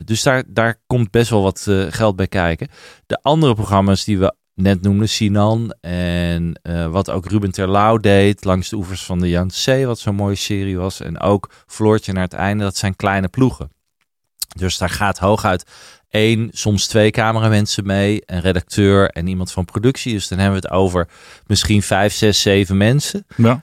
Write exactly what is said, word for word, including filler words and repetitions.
Dus daar, daar komt best wel wat uh, geld bij kijken. De andere programma's die we net noemden, Sinan en uh, wat ook Ruben Terlouw deed, Langs de oevers van de Yangtze, wat zo'n mooie serie was. En ook Floortje naar het einde, dat zijn kleine ploegen. Dus daar gaat hooguit één, soms twee cameramensen mee, een redacteur en iemand van productie. Dus dan hebben we het over misschien vijf, zes, zeven mensen. Ja.